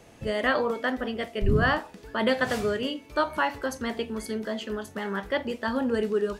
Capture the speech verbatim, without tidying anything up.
gara urutan peringkat kedua pada kategori Top five Cosmetic Muslim Consumer Spend Market di tahun dua ribu dua